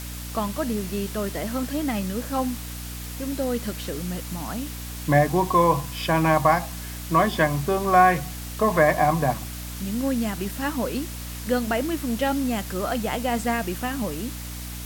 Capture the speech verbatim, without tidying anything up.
Còn có điều gì tồi tệ hơn thế này nữa không? Chúng tôi thực sự mệt mỏi. Mẹ của cô, Shana Park, nói rằng tương lai có vẻ ảm đạm. Những ngôi nhà bị phá hủy. Gần bảy mươi phần trăm nhà cửa ở dải Gaza bị phá hủy.